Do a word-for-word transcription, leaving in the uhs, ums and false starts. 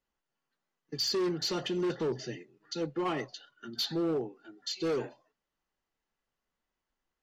It seemed such a little thing, so bright and small and still.